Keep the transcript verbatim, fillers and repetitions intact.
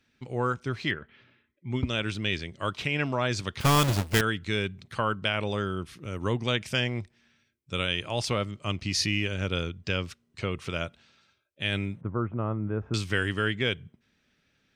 or they're here. Moonladder's amazing. Arcanum Rise of Akan is a very good card battler uh, roguelike thing that I also have on P C. I had a dev code for that. And the version on this is very, very good.